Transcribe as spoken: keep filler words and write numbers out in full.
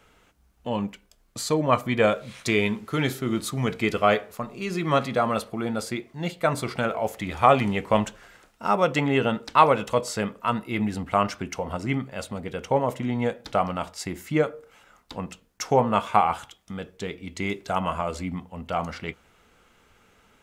Und So macht wieder den Königsflügel zu mit G drei. Von E sieben hat die Dame das Problem, dass sie nicht ganz so schnell auf die H-Linie kommt. Aber Dinglehrerin arbeitet trotzdem an eben diesem Plan, spielt Turm H sieben. Erstmal geht der Turm auf die Linie, Dame nach C vier und Turm nach H acht mit der Idee Dame H sieben und Dame schlägt.